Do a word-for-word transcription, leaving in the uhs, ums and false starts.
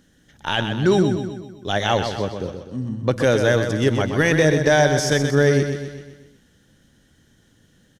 I knew like I was fucked up mm-hmm. because that was the year my granddaddy died in second grade.